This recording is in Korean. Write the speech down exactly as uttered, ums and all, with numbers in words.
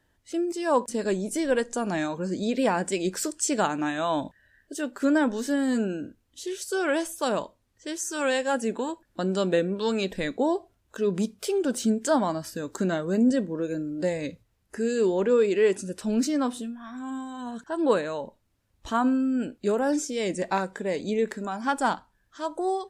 심지어 제가 이직을 했잖아요. 그래서 일이 아직 익숙치가 않아요. 그래서 그날 무슨 실수를 했어요. 실수를 해가지고 완전 멘붕이 되고 그리고 미팅도 진짜 많았어요. 그날 왠지 모르겠는데 그 월요일을 진짜 정신없이 막 한 거예요. 밤 열한 시에 이제 아 그래 일 그만하자 하고